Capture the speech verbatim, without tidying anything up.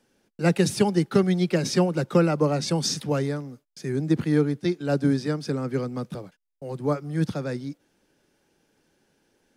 La question des communications, de la collaboration citoyenne, c'est une des priorités. La deuxième, c'est l'environnement de travail. On doit mieux travailler